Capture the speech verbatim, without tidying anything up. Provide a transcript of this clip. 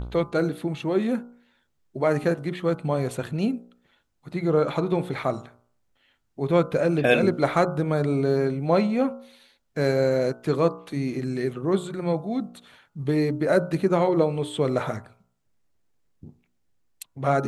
تقعد تقلب فيهم شويه، وبعد كده تجيب شويه ميه سخنين وتيجي را- حاططهم في الحله، وتقعد تقلب حلو. تقلب لحد ما ال- الميه آه، تغطي ال- الرز اللي موجود ب- بقد كده، هو لو نص ولا حاجه. بعد